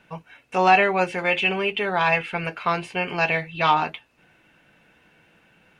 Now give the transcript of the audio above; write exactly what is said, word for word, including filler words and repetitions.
The letter was originally derived from the consonant letter Yod.